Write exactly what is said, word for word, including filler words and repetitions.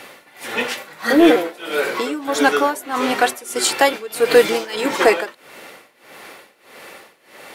Ее можно классно, мне кажется, сочетать будет с вот той длинной юбкой,